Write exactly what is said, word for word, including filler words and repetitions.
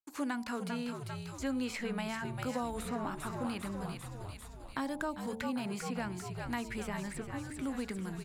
दुखुनांथावदि जोंनि सैमाया गोबाव सम आफाखौ नेदोंमोन आरो गावखौ थैनायनि सिगां नायफैजानो जोबोद लुबैदोंमोन।